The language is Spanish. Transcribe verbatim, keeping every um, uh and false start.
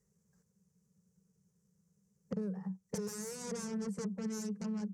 La, la era, uno se pone ahí como